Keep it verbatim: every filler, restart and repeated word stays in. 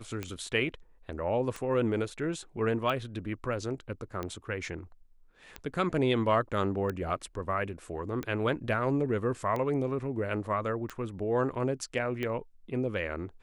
officers of state and all the foreign ministers were invited to be present at the consecration. The company embarked on board yachts provided for them and went down the river following the little grandfather which was borne on its galliot in the van,